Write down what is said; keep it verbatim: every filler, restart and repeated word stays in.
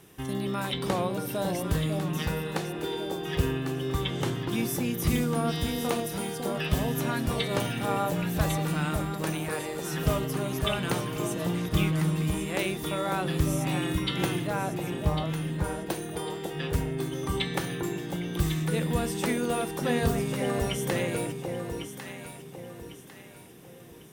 Then you might call the first thing. You see two of the photos got all tangled up. Our professor found when he had his photos done up. He said, you can be A for Alice and B that you are. It was true love clearly as they